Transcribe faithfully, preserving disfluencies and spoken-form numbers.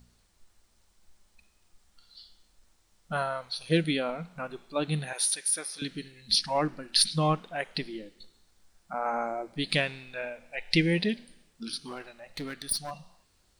Um, so here we are. Now the plugin has successfully been installed, but it's not active yet. Uh, we can uh, activate it. Let's go ahead and activate this one.